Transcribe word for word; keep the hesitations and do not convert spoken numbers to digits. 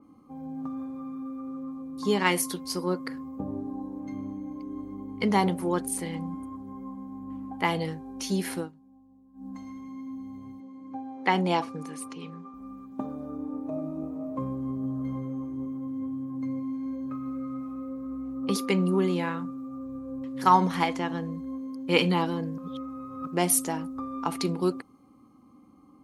Hier reist du zurück in deine Wurzeln, deine Tiefe, dein Nervensystem. Ich bin Julia, Raumhalterin, Erinnerin, Wester auf dem Rücken